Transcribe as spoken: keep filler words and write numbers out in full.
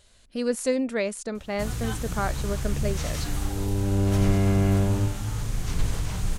He was soon dressed and plans for his departure were completed.